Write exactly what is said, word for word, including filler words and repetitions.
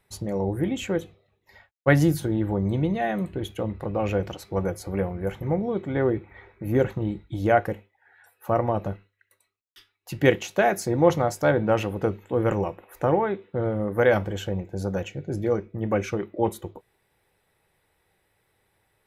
смело увеличивать. Позицию его не меняем, то есть он продолжает располагаться в левом верхнем углу. Это левый верхний якорь формата. Теперь читается, и можно оставить даже вот этот оверлап. Второй э, вариант решения этой задачи — это сделать небольшой отступ.